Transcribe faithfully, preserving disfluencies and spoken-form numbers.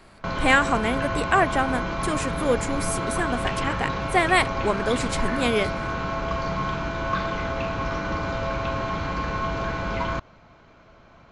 培养好男人的第二招呢，就是做出形象的反差感。在外，我们都是成年人。